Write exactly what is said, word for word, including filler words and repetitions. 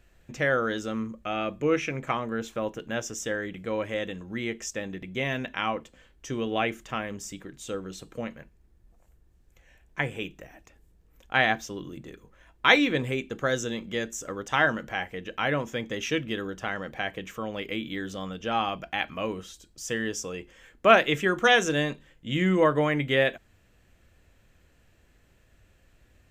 terrorism, uh, Bush and Congress felt it necessary to go ahead and re-extend it again out to a lifetime Secret Service appointment. I hate that. I absolutely do. I even hate the president gets a retirement package. I don't think they should get a retirement package for only eight years on the job at most, seriously. But if you're president, you are going to get